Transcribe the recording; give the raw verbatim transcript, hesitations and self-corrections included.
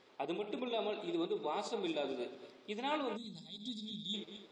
அது மட்டும் இல்லாமல் இது வந்து வாசம் இல்லாதது. இதனால் வந்து இந்த ஹைட்ரஜனில்